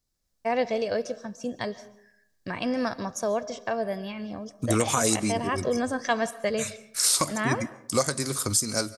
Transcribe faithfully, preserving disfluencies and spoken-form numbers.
سعر غالي، قالت لي بخمسين ألف. مع إن ما, ما تصورتش أبدا، يعني قلت دي لوحة ايه دي؟ آخرها هتقول مثلا خمس تلاف. لوحة ايه نعم. دي؟ لوحة دي اللي بخمسين ألف؟